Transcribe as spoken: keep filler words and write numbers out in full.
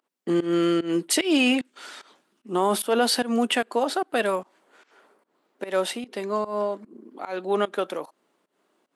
Mm, sí, no suelo hacer muchas cosas, pero, pero sí, tengo alguno que otro.